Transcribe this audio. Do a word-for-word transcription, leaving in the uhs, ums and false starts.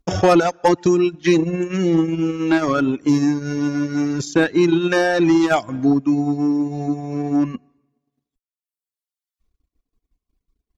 خلقت الجن والإنس إلا ليعبدون